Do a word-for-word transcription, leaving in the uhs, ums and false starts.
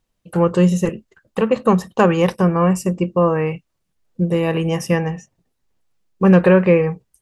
Y como tú dices, el, creo que es concepto abierto, ¿no? Ese tipo de, de alineaciones. Bueno, creo que